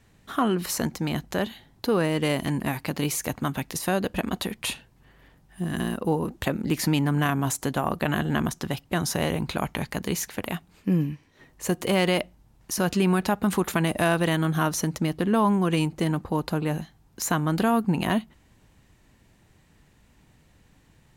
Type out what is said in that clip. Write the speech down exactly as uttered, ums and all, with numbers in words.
halv centimeter, då är det en ökad risk att man faktiskt föder prematurt. Och liksom inom närmaste dagarna eller närmaste veckan så är det en klart ökad risk för det. Mm. Så att är det så att livmodertappen fortfarande är över en och en halv centimeter lång och det inte är några påtagliga sammandragningar,